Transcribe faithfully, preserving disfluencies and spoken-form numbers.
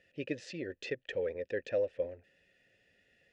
He could see her tiptoeing at their telephone.